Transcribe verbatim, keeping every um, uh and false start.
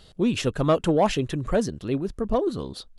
We shall come out to Washington presently with proposals.